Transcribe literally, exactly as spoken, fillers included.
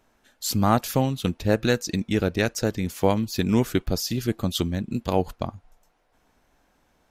Smartphones und Tablets in ihrer derzeitigen Form sind nur für passive Konsumenten brauchbar.